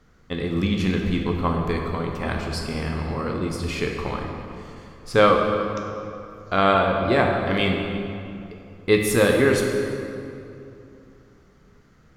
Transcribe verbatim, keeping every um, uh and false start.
and a legion of people calling Bitcoin Cash a scam, or at least a shitcoin. So, uh, yeah, I mean, it's uh, here's